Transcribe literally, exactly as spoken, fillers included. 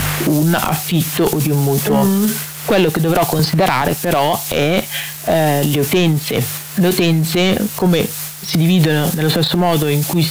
un affitto o di un mutuo. Mm. Quello che dovrò considerare però è eh, le utenze. Le utenze, come si dividono nello stesso modo in cui